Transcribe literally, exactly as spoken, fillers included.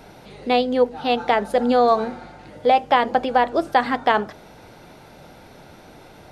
ในยุคแห่งการเชื่อมโยงและการปฏิวัติอุตสาหกรรม